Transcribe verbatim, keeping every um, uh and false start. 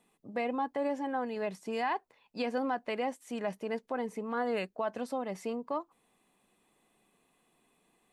ver materias en la universidad y esas materias, si las tienes por encima de cuatro sobre cinco